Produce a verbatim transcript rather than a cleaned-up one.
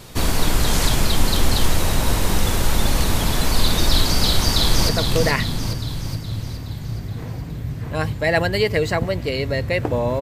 Tốc tối đa. Rồi, vậy là mình đã giới thiệu xong với anh chị về cái bộ